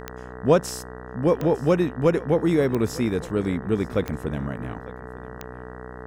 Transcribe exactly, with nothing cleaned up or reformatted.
What's what what what did, what what were you able to see that's really really clicking for them right now?